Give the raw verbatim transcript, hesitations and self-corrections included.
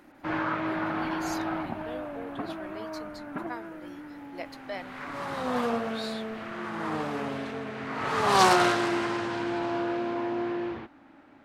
The police, having no orders relating to the family, let Ben loose.